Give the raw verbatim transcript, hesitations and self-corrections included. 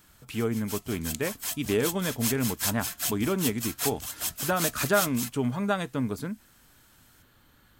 비어있는 것도 있는데 이 내역은 왜 공개를 못하냐 뭐 이런 얘기도 있고 그다음에 가장 좀 황당했던 것은